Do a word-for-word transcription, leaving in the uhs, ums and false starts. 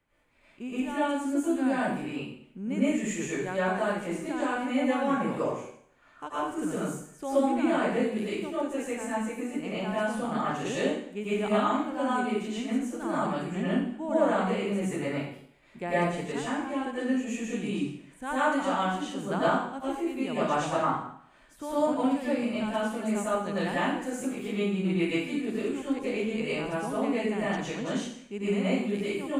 İtirazınızı duyan gibi ne düşüşü fiyatlar keskince artmaya devam ediyor. Haklısınız. Son bir ayda yüzde iki virgül seksen sekizlik enflasyon artışı, geliri aynı kalan bir kişinin satın alma gücünün bu oranda erimesi demek. Gerçekleşen fiyatların düşüşü değil, sadece artış hızında hafif bir yavaşlama. Son on iki ayın enflasyonu hesaplanırken Kasım iki bin yirmi bir'deki yüzde üç virgül elli bir enflasyon veriden çıkmış, yerine yüzde iki